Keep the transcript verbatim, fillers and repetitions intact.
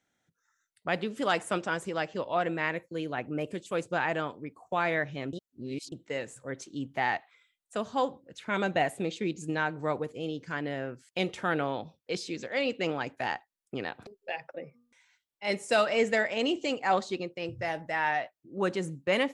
But I do feel like sometimes he like he'll automatically like make a choice, but I don't require him to eat this or to eat that. So hope, try my best, make sure he does not grow up with any kind of internal issues or anything like that, you know. Exactly. And so is there anything else you can think that that would just benefit